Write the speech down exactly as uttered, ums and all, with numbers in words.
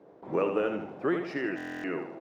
Well then, three cheers to you.